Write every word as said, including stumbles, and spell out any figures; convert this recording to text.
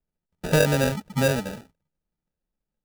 permanent murder.